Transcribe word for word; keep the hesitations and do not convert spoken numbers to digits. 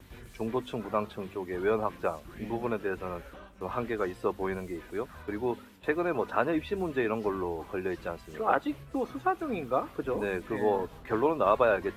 중도층, 무당층 쪽의 외연 확장 이 부분에 대해서는 좀 한계가 있어 보이는 게 있고요. 그리고 최근에 뭐 자녀 입시 문제 이런 걸로 걸려 있지 않습니까? 아직도 수사 중인가? 그죠? 네, 그거 네. 결론은 나와봐야 알겠지만